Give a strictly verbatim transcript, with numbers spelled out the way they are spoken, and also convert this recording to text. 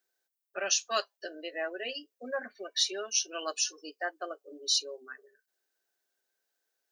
Però es pot també veure-hi una reflexió sobre l'absurditat de la condició humana.